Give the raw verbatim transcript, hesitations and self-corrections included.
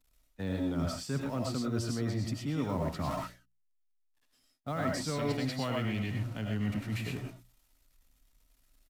and uh, sip on some of this amazing tequila while we talk. All right, All right so, so thanks for having me, dude. I very much appreciate it.